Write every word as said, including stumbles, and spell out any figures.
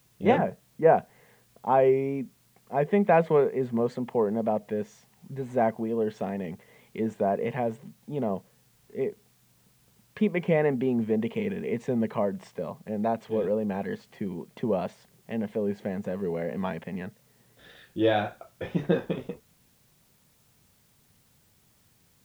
You know? Yeah, yeah. I I think that's what is most important about this this Zach Wheeler signing is that it has, you know, it Pete Mackanin being vindicated. It's in the cards still, and that's what yeah. really matters to to us and the Phillies fans everywhere, in my opinion. Yeah.